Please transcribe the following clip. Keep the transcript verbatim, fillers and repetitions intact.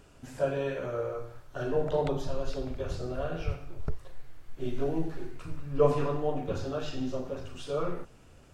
Il fallait euh, un long temps d'observation du personnage, et donc tout l'environnement du personnage s'est mis en place tout seul.